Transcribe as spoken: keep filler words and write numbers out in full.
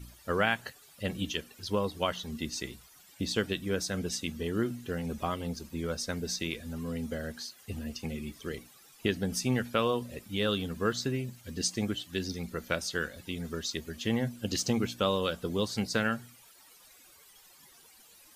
Iraq, and Egypt, as well as Washington, D C He served at U S Embassy Beirut during the bombings of the U S Embassy and the Marine Barracks in nineteen eighty-three. He has been Senior Fellow at Yale University, a Distinguished Visiting Professor at the University of Virginia, a Distinguished Fellow at the Wilson Center,